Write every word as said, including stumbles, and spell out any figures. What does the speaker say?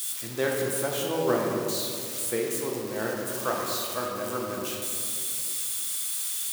In their confessional writings, faith or the merit of Christ are never mentioned.